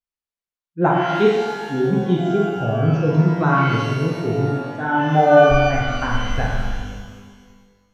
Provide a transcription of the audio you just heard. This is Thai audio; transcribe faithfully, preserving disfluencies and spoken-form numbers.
หลักคิดหรือวิธีคิดของชนชั้นกลางหรือชนชั้นสูงจะมองแตกต่างจาก